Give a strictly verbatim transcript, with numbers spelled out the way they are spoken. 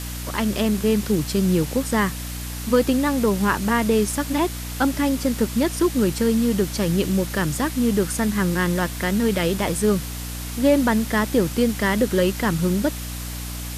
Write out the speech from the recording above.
của anh em game thủ trên nhiều quốc gia. Với tính năng đồ họa ba D sắc nét, âm thanh chân thực nhất giúp người chơi như được trải nghiệm một cảm giác như được săn hàng ngàn loạt cá nơi đáy đại dương. Game bắn cá Tiểu Tiên Cá được lấy cảm hứng bất